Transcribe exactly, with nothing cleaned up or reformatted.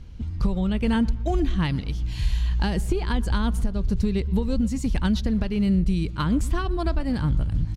Corona genannt, unheimlich. Sie als Arzt, Herr Doktor Thuili, wo würden Sie sich anstellen, bei denen, die Angst haben oder bei den anderen?